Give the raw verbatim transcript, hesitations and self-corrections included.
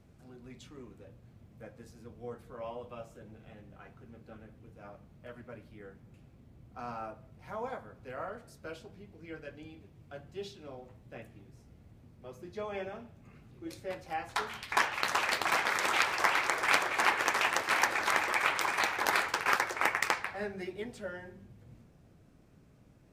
completely true that that this is a award for all of us, and, and I couldn't have done it without everybody here. Uh, however, there are special people here that need additional thank yous. Mostly Joanna, who's fantastic. And the intern,